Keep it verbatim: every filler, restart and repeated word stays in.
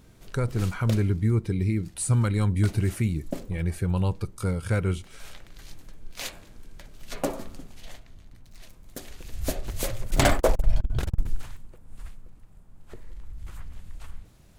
كاتل محمل البيوت اللي هي تسمى اليوم بيوت ريفية، يعني في مناطق خارج.